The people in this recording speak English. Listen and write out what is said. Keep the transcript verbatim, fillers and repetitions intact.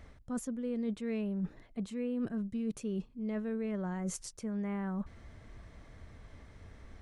Possibly in a dream, a dream of beauty never realized till now.